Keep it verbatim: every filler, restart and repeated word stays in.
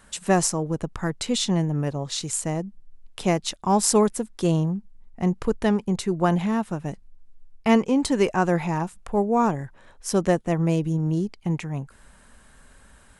vessel with a partition in the middle, she said, catch all sorts of game, and put them into one half of it, and into the other half pour water, so that there may be meat and drink.